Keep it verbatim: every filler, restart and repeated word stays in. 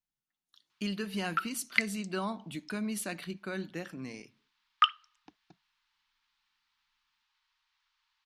Il devient vice-président du Comice agricole d'Ernée.